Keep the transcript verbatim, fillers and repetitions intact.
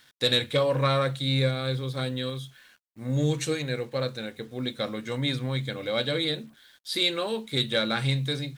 tener que ahorrar aquí a esos años mucho dinero para tener que publicarlo yo mismo y que no le vaya bien, sino que ya la gente,